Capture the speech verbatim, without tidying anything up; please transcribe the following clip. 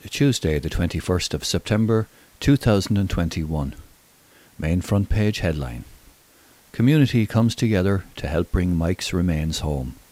Tuesday, the twenty-first of September, two thousand twenty-one. Main front page headline. Community comes together to help bring Mike's remains home.